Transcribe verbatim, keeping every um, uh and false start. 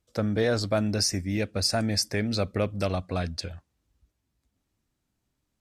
També es van decidir a passar més temps a prop de la platja.